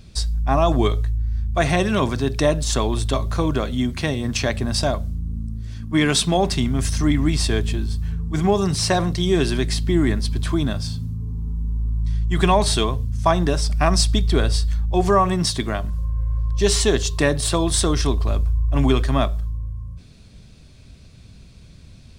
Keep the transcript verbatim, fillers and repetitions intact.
and our work by heading over to dead souls dot co dot U K and checking us out. We are a small team of three researchers with more than seventy years of experience between us. You can also find us and speak to us over on Instagram. Just search Dead Souls Social Club and we'll come up.